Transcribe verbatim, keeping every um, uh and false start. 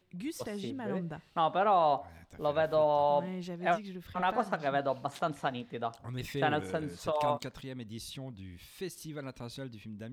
Gus reagì Malanda. No, però eh, lo vedo... Ouais, j'avais dit que je le ferais una pas, cosa che vedo abbastanza nitida. En effet, cioè, nel senso... cette quarante-quatrième édition du Festival international du film d'Amiens